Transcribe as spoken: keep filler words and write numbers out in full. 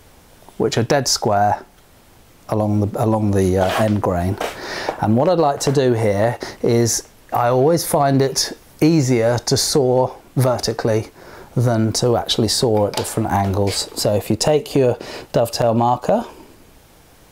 which are dead square along the along the uh, end grain. And what I'd like to do here is, I always find it easier to saw vertically than to actually saw at different angles. So if you take your dovetail marker